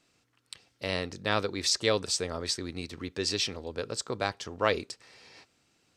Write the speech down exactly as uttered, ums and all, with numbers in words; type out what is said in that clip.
And now that we've scaled this thing, obviously we need to reposition a little bit. Let's go back to right.